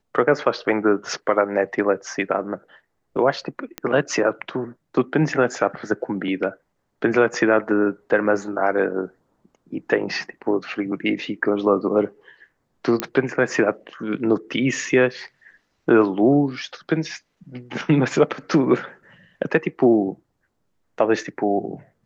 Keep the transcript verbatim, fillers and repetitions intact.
Por acaso faz bem de, de separar net e eletricidade, mano. Eu acho tipo, eletricidade, tu, tu dependes de eletricidade para fazer comida, dependes de eletricidade de, de armazenar eh, itens tipo de frigorífico, congelador, tu dependes de eletricidade de notícias, de luz, tu dependes de eletricidade para tudo. Até tipo, talvez tipo